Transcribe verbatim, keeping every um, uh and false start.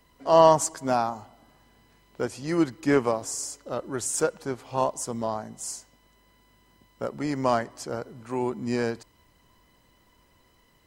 Ask now that you would give us uh, receptive hearts and minds, that we might uh, draw near to